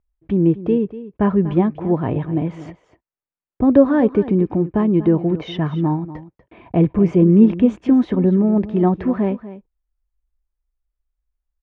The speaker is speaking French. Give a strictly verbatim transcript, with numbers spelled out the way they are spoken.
puis Mété parut bien court à Hermès. Pandora était une compagne de route charmante. Elle posait mille questions sur le monde qui l'entourait.